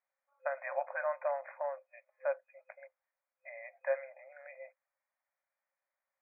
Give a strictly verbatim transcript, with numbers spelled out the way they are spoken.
un des représentants en France du Tsatsiki, et d'Amélie Musicier.